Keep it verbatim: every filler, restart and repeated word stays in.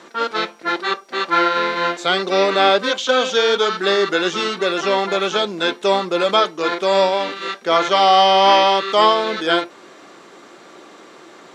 Cinq gros navires chargés de blé, Belgique, Belgion, Belgenetton, Belmargoton, car j'entends bien